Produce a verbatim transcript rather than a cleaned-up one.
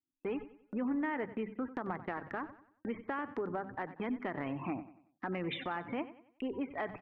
से यूहन्ना रचित सुसमाचार का विस्तार पूर्वक अध्ययन कर रहे हैं। हमें विश्वास है कि इस अध्ययन